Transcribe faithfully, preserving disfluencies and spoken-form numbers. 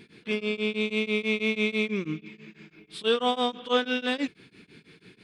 صراط الذين